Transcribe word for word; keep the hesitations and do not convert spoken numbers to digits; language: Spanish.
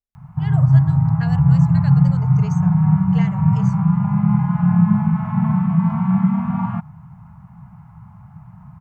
Claro, o sea, no, a ver, no es una cantante con destreza. Claro, eso.